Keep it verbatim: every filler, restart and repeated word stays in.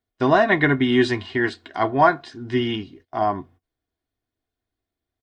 The line I'm going to be using here is I want the um,